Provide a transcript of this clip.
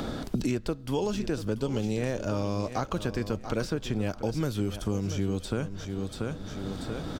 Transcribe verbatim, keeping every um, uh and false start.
Je to dôležité zvedomenie, ako ťa tieto presvedčenia obmedzujú v tvojom živote.